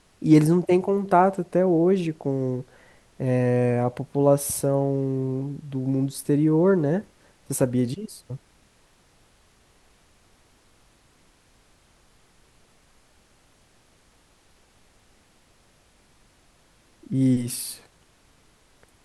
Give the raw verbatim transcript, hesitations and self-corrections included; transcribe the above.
E eles não têm contato até hoje com é, a população do mundo exterior, né? Você sabia disso? Isso.